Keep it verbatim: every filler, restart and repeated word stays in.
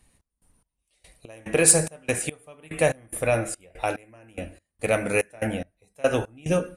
La empresa estableció fábricas en Francia, Alemania, Gran Bretaña, Estados Unidos